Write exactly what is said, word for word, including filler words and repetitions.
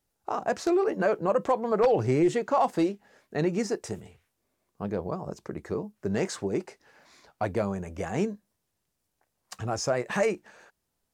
Oh, absolutely, no, not a problem at all. Here's your coffee. And he gives it to me. I go, well, that's pretty cool. The next week, I go in again and I say, hey,